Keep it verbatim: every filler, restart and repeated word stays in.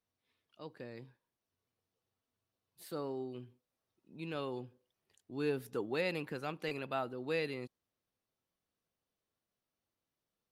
Okay. So, you know, with the wedding, because I'm thinking about the wedding.